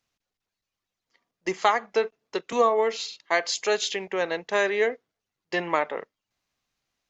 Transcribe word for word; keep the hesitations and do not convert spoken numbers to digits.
The fact that the two hours had stretched into an entire year didn't matter.